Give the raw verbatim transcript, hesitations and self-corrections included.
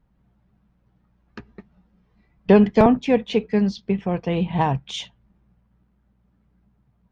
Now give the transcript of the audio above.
Don't count your chickens before they hatch.